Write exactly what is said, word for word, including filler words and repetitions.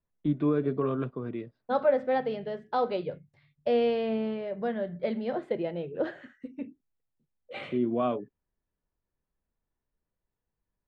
¿Y tú de qué color lo escogerías? No, pero espérate, y entonces, ah, ok, yo. Eh, bueno, el mío sería negro. Sí, wow.